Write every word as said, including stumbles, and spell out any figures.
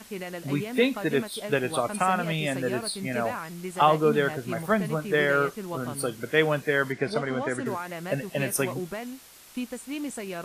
we think that it's that it's autonomy and that it's, you know, I'll go there because my friends went there, and it's like, but they went there because somebody went there because, and, and it's like.